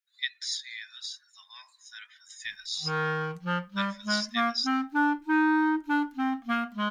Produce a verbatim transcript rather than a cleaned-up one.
Yeṭṭes yid-s, dɣa terfed tides. Terfed s tides.